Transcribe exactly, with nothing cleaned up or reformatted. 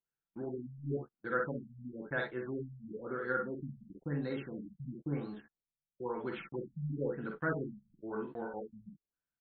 really more, they're going to attack Israel, other Arab nations, the twin nations, the twins, or which, which in the present or, or